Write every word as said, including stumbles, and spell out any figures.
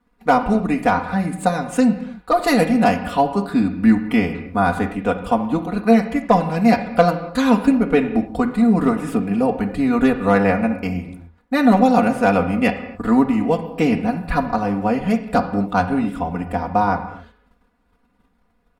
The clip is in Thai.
นำผู้บริจาคให้สร้างซึ่งก็ใช่ใครที่ไหนเขาก็คือบิลเกตมาเศรษฐี .com ยุคแรกๆที่ตอนนั้นเนี่ยกำลังก้าวขึ้นไปเป็นบุคคลที่รวยที่สุดในโลกเป็นที่เรียบร้อยแล้วนั่นเองแน่นอนว่าเหล่านักศึกษาเหล่านี้เนี่ยรู้ดีว่าเกตนั้นทำอะไรไว้ให้กับวงการเทคโนโลยีของอเมริกาบ้าง